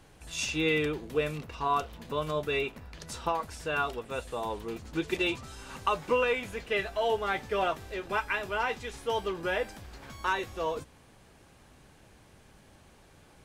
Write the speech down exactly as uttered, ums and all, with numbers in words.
Chew, Wimpod, Bunnelby, Toxel, Reverse Ball, Rookity, a Blaziken. Oh my god, it, when, I, when I just saw the red, I thought